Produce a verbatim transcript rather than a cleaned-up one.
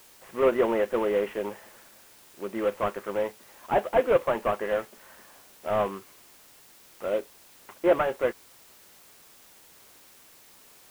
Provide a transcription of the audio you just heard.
really the only affiliation with U S Soccer for me. I, I grew up playing soccer here. Um, but, yeah, my inspiration.